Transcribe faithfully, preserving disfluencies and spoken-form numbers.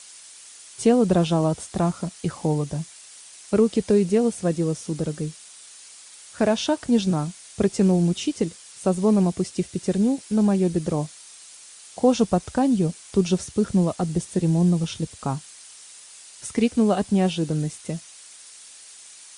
Тело дрожало от страха и холода. Руки то и дело сводило судорогой. «Хороша княжна», — протянул мучитель, со звоном опустив пятерню на мое бедро. Кожа под тканью тут же вспыхнула от бесцеремонного шлепка. Вскрикнула от неожиданности.